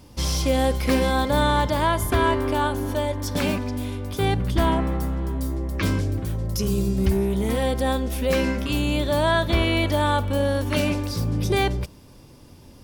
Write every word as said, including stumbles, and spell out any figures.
Schirrkörner, das Ackerfeld trägt klipp, klapp. Die Mühle dann flink ihre Räder bewegt, klipp,